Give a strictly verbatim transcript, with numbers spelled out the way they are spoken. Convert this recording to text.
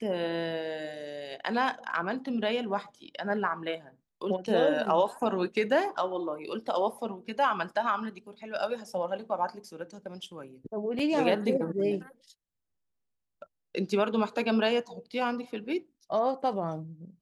آه، انا عملت مرايه لوحدي، انا اللي عاملاها. قلت آه، والله. اوفر وكده، اه والله قلت اوفر وكده، عملتها عامله ديكور حلو قوي، هصورها لك وابعت لك صورتها كمان شويه. طب قولي لي بجد عملتيها ازاي؟ جميله. انتي برضو محتاجه مرايه تحطيها عندك في البيت. اه طبعا.